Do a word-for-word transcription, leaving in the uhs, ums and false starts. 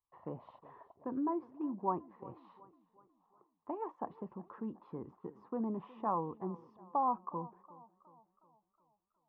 fish, but mostly whitefish. They are such little creatures that swim in a shoal and sparkle